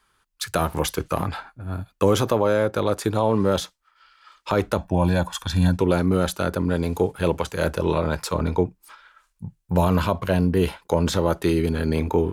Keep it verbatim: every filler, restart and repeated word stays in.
sitä arvostetaan. Toisaalta voi ajatella, että siinä on myös haittapuolia, koska siihen tulee myös tämä tämmöinen niin kuin helposti ajatellaan, että se on niin kuin vanha brändi, konservatiivinen, niin kuin